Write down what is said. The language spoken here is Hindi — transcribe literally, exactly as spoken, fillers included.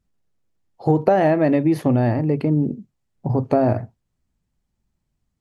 होता है, मैंने भी सुना है, लेकिन होता है।